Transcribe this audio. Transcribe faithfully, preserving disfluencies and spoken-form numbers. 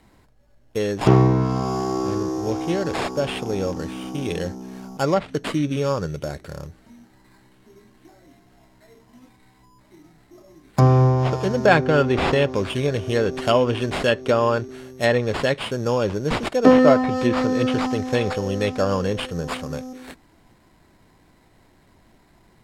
is, and we'll hear it especially over here. I left the T V on in the background. So in the background of these samples, you're going to hear the television set going, adding this extra noise, and this is going to start to do some interesting things when we make our own instruments from it.